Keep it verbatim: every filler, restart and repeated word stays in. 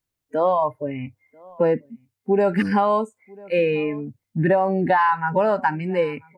todo fue, fue puro caos, eh, bronca. Me acuerdo también de,